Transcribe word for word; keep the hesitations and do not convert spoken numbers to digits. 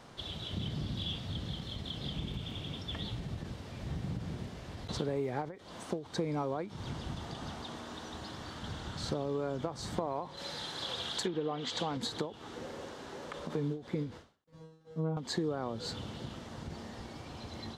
So there you have it, fourteen oh eight. So uh, thus far to the lunchtime stop, I've been walking around two hours.